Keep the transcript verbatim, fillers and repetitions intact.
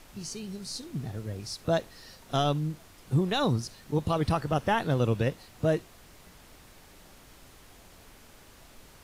be seeing him soon at a race. But um, who knows? We'll probably talk about that in a little bit. But